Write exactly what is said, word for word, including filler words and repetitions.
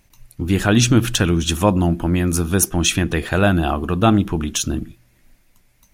"Wjechaliśmy w czeluść wodną pomiędzy wyspą Świętej Heleny a ogrodami publicznymi."